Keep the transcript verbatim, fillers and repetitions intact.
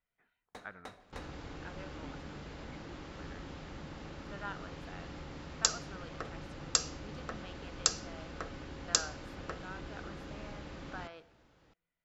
I don't know. Okay, cool. So that was uh, that was really interesting. We didn't make it into the synagogue that was there, but